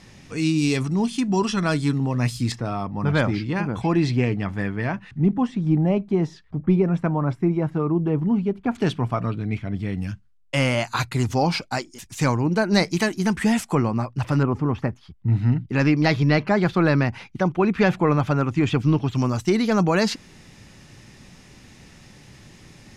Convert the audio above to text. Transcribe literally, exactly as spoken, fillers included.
Οι ευνούχοι μπορούσαν να γίνουν μοναχοί στα μοναστήρια, χωρίς γένεια βέβαια. Μήπως οι γυναίκες που πήγαιναν στα μοναστήρια θεωρούνται ευνούχοι, γιατί και αυτές προφανώς δεν είχαν γένεια. Ε, ακριβώς, θεωρούνταν, ναι, ήταν, ήταν πιο εύκολο να, να φανερωθούν ως τέτοιοι. Mm-hmm. Δηλαδή, μια γυναίκα, γι' αυτό λέμε, ήταν πολύ πιο εύκολο να φανερωθεί ως ευνούχος στο μοναστήρι για να μπορέσει